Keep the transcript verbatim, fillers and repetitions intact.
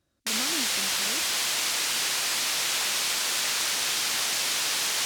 The money's been paid.